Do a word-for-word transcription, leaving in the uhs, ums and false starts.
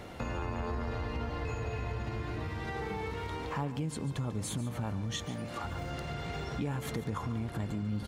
هرگز اون تابستون رو فراموش نمی‌کنم. یه هفته به خونه قدیمی